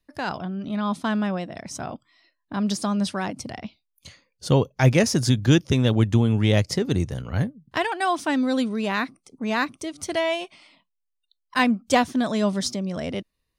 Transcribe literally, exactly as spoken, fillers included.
work out, and you know, I'll find my way there. So I'm just on this ride today. So I guess it's a good thing that we're doing reactivity then, right? I don't know if I'm really react reactive today. I'm definitely overstimulated.